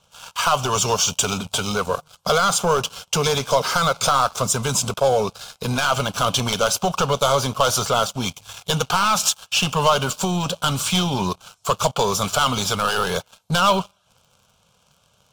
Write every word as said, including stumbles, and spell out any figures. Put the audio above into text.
have the resources to, to deliver. My last word to a lady called Hannah Clark from Saint Vincent de Paul in Navan in County Meath. I spoke to her about the housing crisis last week. In the past, she provided food and fuel for couples and families in her area. Now,